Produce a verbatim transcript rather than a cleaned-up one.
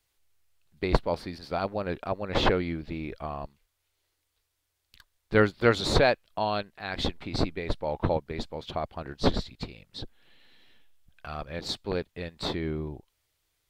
baseball seasons. I want to I want to show you the um, there's there's a set on Action P C Baseball called Baseball's Top one hundred sixty Teams, um, and it's split into